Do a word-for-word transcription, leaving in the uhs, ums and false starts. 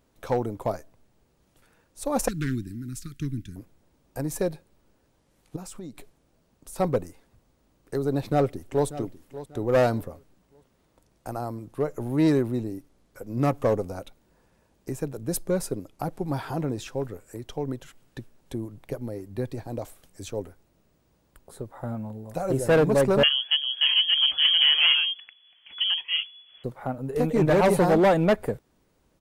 cold and quiet. So I sat down with him and I started talking to him. And he said, last week, somebody, it was a nationality close to, close to where I am from, and I'm really, really not proud of that. He said that this person, I put my hand on his shoulder, and he told me to, to, to get my dirty hand off his shoulder. Subhanallah. That he said it Muslim. Like that. Subhanallah. In, in the house of Allah in Mecca.